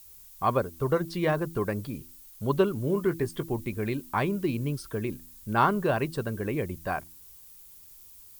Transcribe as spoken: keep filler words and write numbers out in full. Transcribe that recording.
அவர் தொடர்ச்சியாகத் தொடங்கி முதல் மூன்று டெஸ்ட் போட்டிகளில் ஐந்து இன்னிங்ஸ்களில் நான்கு அரைசதங்களை அடித்தார்.